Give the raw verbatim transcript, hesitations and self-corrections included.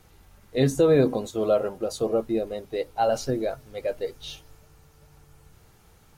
Esta videoconsola reemplazó rápidamente a la Sega Megatech.